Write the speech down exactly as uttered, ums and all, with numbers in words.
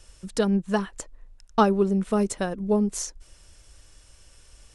I've done that. I will invite her at once.